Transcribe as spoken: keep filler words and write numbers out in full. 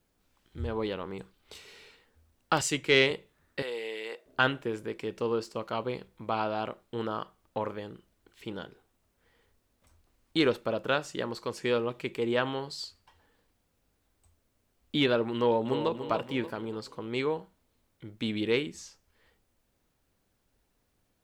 me voy a lo mío. Así que eh, antes de que todo esto acabe, va a dar una orden final. Iros para atrás, ya hemos conseguido lo que queríamos. Id al nuevo mundo, mundo partid mundo. caminos conmigo, viviréis.